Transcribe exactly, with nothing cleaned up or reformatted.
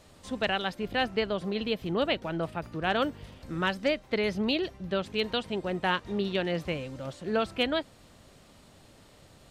superar las cifras de dos mil diecinueve, cuando facturaron más de tres mil doscientos cincuenta millones de euros. Los que no